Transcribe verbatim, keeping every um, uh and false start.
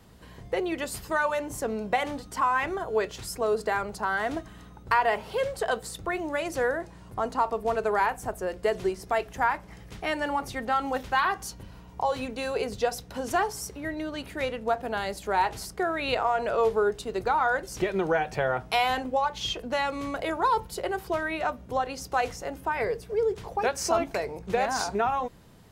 Then you just throw in some bend time, which slows down time. Add a hint of spring razor on top of one of the rats. That's a deadly spike track. And then once you're done with that, all you do is just possess your newly created weaponized rat, scurry on over to the guards. Get in the rat, Tara. And watch them erupt in a flurry of bloody spikes and fire. It's really quite that's something. Like, that's yeah. not only